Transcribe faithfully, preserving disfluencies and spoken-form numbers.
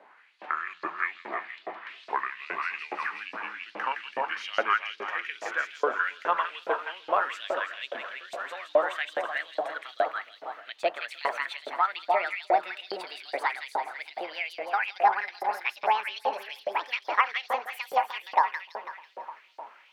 I didn't take it a step further and come up with their own motorcycle. Motorcycle available to the public. Meticulous craftsmanship and quality materials went into each of these motorcycles. With a few years, Thor has become one of the most respected brands in the industry, ranking up the Harley Davidson